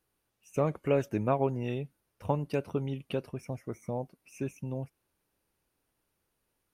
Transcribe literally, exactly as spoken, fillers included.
cinq place des Marronniers, trente-quatre mille quatre cent soixante Cessenon